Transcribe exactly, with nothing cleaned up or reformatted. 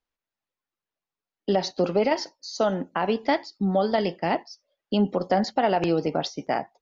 Les torberes són hàbitats molt delicats i importants per a la biodiversitat.